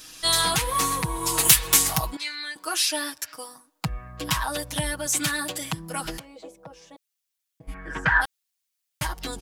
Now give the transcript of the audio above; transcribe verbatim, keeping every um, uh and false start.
Обніми кошатко, але треба знати про хижість кошенят.